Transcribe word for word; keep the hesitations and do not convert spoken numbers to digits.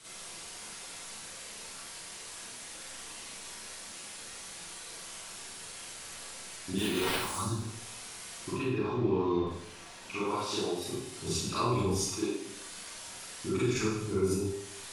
你受けた方はje patience aussi. Aussi, ah oui, on s'était. Lequel tu veux? Vas-y.